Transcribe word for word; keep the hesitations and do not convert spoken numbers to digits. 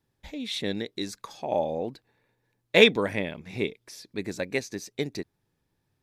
patient is called Abraham Hicks, because I guess this entity